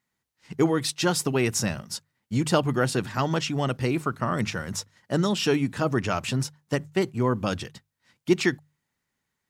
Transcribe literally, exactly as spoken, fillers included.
It works just the way it sounds. You tell Progressive how much you want to pay for car insurance, and they'll show you coverage options that fit your budget. Get your